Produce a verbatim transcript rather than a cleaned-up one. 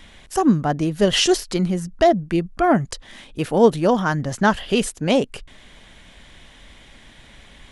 Somebody will just in his bed be burnt, if old Johann does not haste make.